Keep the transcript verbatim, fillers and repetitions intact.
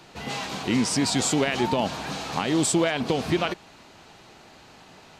Insiste Sueliton. Aí o Sueliton finaliza.